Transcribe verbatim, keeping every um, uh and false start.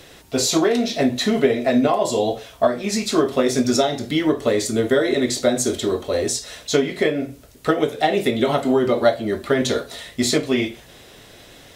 The syringe and tubing and nozzle are easy to replace and designed to be replaced, and they're very inexpensive to replace. So you can print with anything. You don't have to worry about wrecking your printer. You simply